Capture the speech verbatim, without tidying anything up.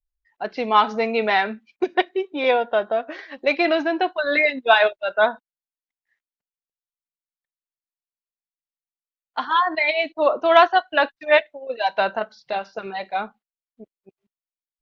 अच्छी मार्क्स देंगी मैम। ये होता था। लेकिन उस दिन तो फुल्ली एंजॉय होता था। हाँ नहीं, थो, थोड़ा सा फ्लक्चुएट हो जाता था स्टा- समय का।